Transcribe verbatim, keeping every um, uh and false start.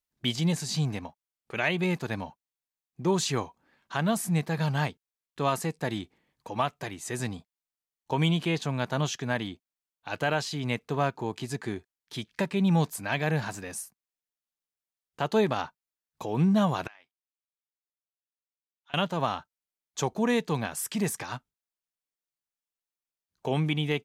ビジネスシーンでもプライベートでも、どうしよう、話すネタがないと焦ったり困ったりせずに、コミュニケーションが楽しくなり、新しいネットワークを築くきっかけにもつながるはずです。例えば、こんな話題。あなたはチョコレートが好きですか？コンビニで